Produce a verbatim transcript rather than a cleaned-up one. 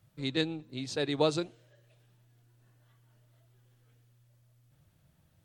He didn't. He said he wasn't.